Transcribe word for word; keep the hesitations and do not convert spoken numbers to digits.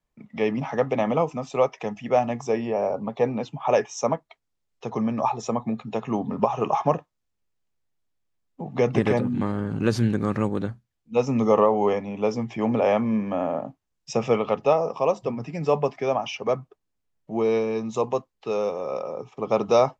جايبين حاجات بنعملها، وفي نفس الوقت كان في بقى هناك زي مكان اسمه حلقة السمك، تاكل منه احلى سمك ممكن تاكله من البحر الاحمر. وبجد كده طب كان ما لازم نجربه ده. لازم نجربه، يعني لازم في يوم من الايام آه، نسافر الغردقة. خلاص طب ما تيجي نظبط كده مع الشباب ونظبط آه، في الغردقة،